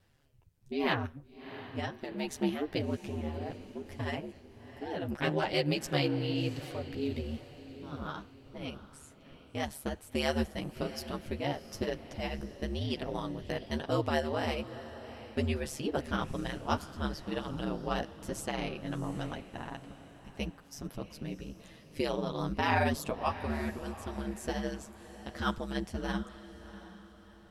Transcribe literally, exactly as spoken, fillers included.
Yeah. Yeah, it makes me happy looking at it. Okay. Good. I'm, I li- it meets my need for beauty. Ah, thanks. Yes, that's the other thing, folks. Don't forget to tag the need along with it. And oh, by the way, when you receive a compliment, lots of times we don't know what to say in a moment like that. I think some folks maybe feel a little embarrassed or awkward when someone says a compliment to them.